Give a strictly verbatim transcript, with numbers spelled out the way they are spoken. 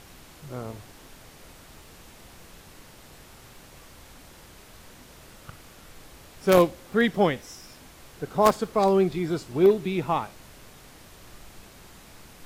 Um, so, three points. The cost of following Jesus will be high.